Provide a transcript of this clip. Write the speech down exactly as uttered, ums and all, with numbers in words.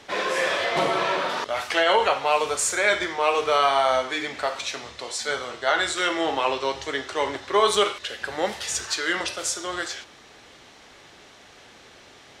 Dakle, evo ga, malo da sredim, malo da vidim kako ćemo to sve da organizujemo, malo da otvorim krovni prozor. Čekam momke, sad će vidimo šta se događa.